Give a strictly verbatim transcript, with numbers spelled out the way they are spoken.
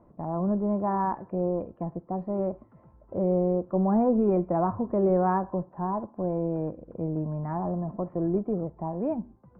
Cada uno tiene que, que, que aceptarse eh, como es, y el trabajo que le va a costar pues eliminar a lo mejor celulitis o estar bien.